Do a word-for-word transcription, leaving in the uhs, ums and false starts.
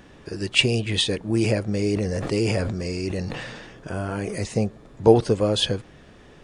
the changes that we have made and that they have made, and uh, I think both of us have